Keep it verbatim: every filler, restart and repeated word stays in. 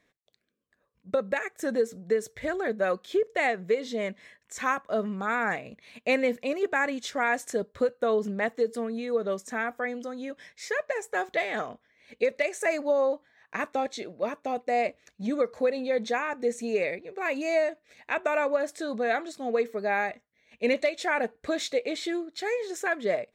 But back to this, this pillar though, keep that vision top of mind. And if anybody tries to put those methods on you or those time frames on you, shut that stuff down. If they say, well, I thought you, I thought that you were quitting your job this year. You're like, yeah, I thought I was too, but I'm just going to wait for God. And if they try to push the issue, change the subject.